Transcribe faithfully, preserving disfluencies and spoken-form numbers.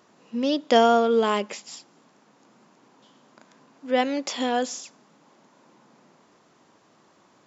Meadow likes rhymnthus.